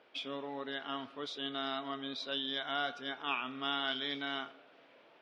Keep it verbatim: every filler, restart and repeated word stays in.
شرور أنفسنا ومن سيئات أعمالنا